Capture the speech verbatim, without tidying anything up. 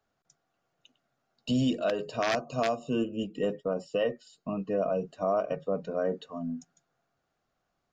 Die Altartafel wiegt etwa sechs und der Altar etwa drei Tonnen.